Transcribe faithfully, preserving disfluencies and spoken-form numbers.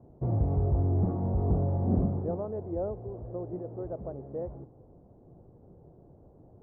Meu nome é Bianco, sou o diretor da Panitec.